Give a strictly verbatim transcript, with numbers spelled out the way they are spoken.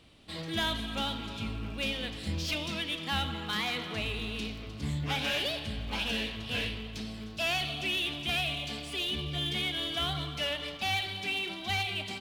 Love from you will surely come my way. Hey, hey, hey. Every day seems a little longer every way.